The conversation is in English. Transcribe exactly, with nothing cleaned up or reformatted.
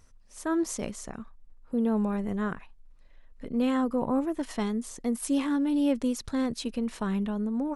Some say so, who know more than I. But now go over the fence and see how many of these plants you can find on the moor.